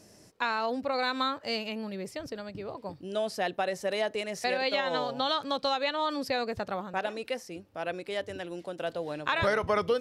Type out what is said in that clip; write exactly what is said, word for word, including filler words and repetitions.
a un programa en, en Univision, si no me equivoco. No sé, al parecer ella tiene cierto... Pero ella no, no, no todavía no ha anunciado que está trabajando. Para mí que sí, para mí que ella tiene algún contrato bueno. Ahora, pero, pero tú